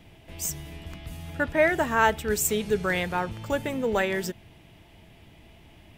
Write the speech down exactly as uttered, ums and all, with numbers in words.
Prepare the hide to receive the brand by clipping the layers